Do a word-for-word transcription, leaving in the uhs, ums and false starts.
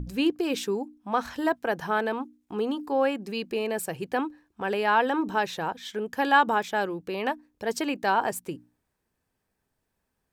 द्वीपेषु मह्ल प्रधानं मिनिकोय् द्वीपेन सहितं मलयाळं भाषा शृङ्खला भाषारूपेण प्रचलिता अस्ति।